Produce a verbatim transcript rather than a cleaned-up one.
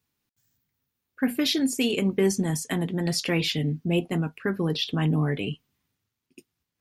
Proficiency in business and administration made them a privileged minority.